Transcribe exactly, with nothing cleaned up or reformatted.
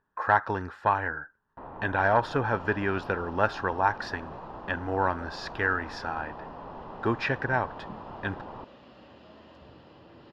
crackling fire, and I also have videos that are less relaxing and more on the scary side. Go check it out, and